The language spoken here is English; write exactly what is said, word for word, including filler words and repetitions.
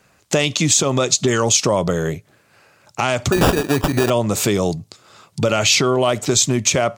Thank you so much, Darryl Strawberry. I appreciate what you did on the field, but I sure like this new chapter